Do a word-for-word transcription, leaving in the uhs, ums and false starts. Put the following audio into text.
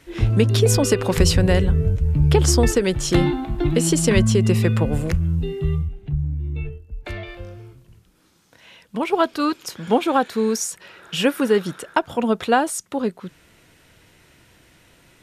Mais qui sont ces professionnels? Quels sont ces métiers? Et si ces métiers étaient faits pour vous? Bonjour à toutes, bonjour à tous. Je vous invite à prendre place pour écouter